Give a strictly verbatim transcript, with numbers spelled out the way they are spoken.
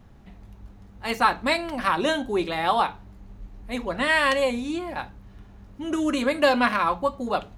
ไอสัตว์แม่งหาเรื่องกูอีกแล้วอ่ะไอหัวหน้าเนี่ยเหี้ยมึงดูดิแม่งเดินมาหาว่ากูแบบ